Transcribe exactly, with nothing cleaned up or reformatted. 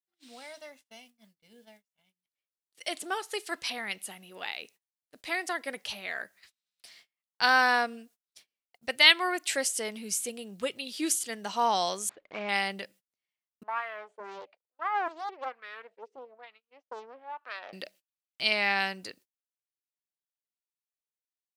wear their thing and do their thing. It's mostly for parents anyway. The parents aren't going to care. Um, but then we're with Tristan, who's singing Whitney Houston in the halls, and Maya's like, "Oh, I'm not good, man. If you're singing Whitney Houston, what happened?" And